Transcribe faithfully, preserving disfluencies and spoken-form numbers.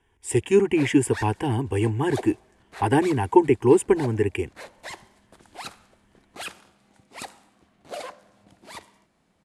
Security இஷ்யூஸை பார்த்தா பயமா இருக்கு. அதான் என் அக்கௌண்ட்டை க்ளோஸ் பண்ண வந்திருக்கேன்.